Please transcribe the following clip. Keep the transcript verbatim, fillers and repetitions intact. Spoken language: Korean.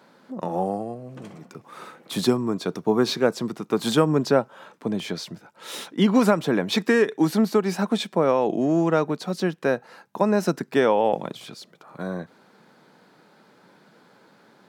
어, 또 주전 문자, 또 보배 씨가 아침부터 또 주전 문자 보내주셨습니다. 이구삼칠 님, 식대 웃음소리 사고 싶어요. 우울하고 처질 때 꺼내서 듣게요. 해주셨습니다. 네.